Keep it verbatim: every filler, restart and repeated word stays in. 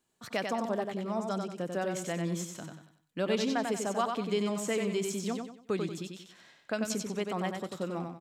qu'attendre la clémence d'un dictateur islamiste. Le régime a fait savoir qu'il dénonçait une décision politique, comme s'il pouvait en être autrement.